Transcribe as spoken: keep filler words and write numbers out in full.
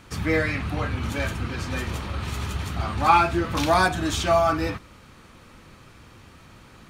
It's a very important event for this neighborhood. Uh, Roger, from Roger to Sean, it